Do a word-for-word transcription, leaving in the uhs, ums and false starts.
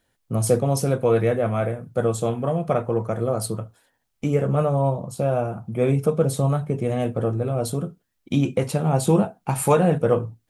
No sé cómo se le podría llamar, eh, pero son bromas para colocar en la basura. Y hermano, o sea, yo he visto personas que tienen el perol de la basura y echan la basura afuera del perol.